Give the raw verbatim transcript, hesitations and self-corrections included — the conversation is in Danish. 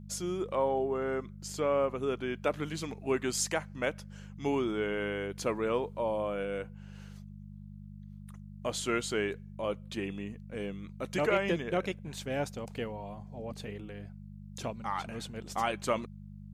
side, og øh, så, hvad hedder det, der blev ligesom rykket skakmat mod øh, Tyrell og, øh, og Cersei og Jaime. Øhm, og det nok, gør ikke egentlig, den, nok ikke den sværeste opgave at overtale øh, Tommen til noget som helst. Nej, Tom,